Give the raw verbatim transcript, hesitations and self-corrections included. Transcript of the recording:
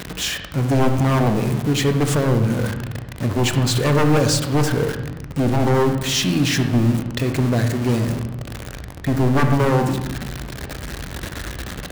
of the ignominy which had befallen her, and which must ever rest with her, even though she should be taken back again. People would know